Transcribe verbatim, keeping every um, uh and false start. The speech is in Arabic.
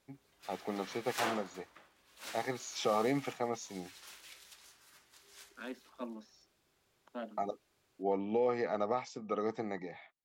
هتكون نفسيتك عاملة ازاي؟ آخر شهرين في خمس سنين. عايز تخلص فعلا. أنا والله أنا بحسب درجات النجاح.